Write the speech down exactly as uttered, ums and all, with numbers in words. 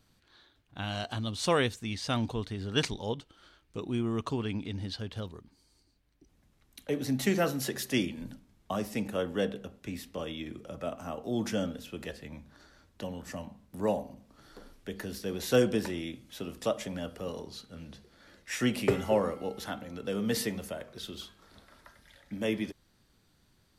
Uh, and I'm sorry if the sound quality is a little odd, but we were recording in his hotel room. It was in two thousand sixteen, I think I read a piece by you about how all journalists were getting Donald Trump wrong because they were so busy sort of clutching their pearls and shrieking in horror at what was happening that they were missing the fact this was maybe the